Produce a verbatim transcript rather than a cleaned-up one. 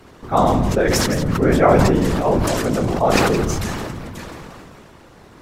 Um, the extreme reality of quantum particles.